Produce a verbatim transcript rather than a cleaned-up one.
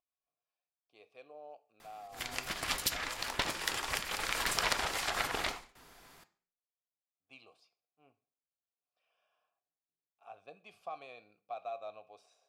Και θέλω να... δήλωση. Mm. Αν δεν τη φάμε πατάτα όπως